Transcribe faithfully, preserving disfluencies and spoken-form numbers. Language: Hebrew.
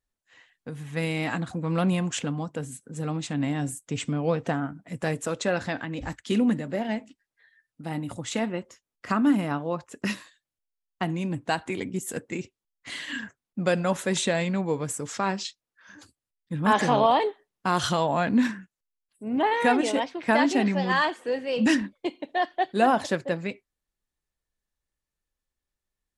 ואנחנו גם לא נהיה מושלמות, אז זה לא משנה, אז תשמרו את, ה, את העצות שלכם. אני, את כאילו מדברת, ואני חושבת כמה הערות אני נתתי לגיסתי בנופש שהיינו בו בסופש. האחרון? האחרון. מה? אני ש... ממש מופתעת מפרה, סוזי. לא, עכשיו תביא.